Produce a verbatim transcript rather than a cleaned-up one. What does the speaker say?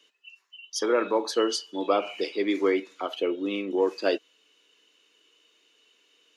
Several boxers move up the heavyweight after winning world titles.